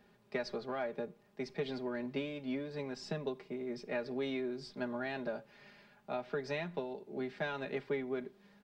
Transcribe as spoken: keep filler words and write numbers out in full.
Guess was right, that these pigeons were indeed using the symbol keys as we use memoranda. Uh, for example, we found that if we would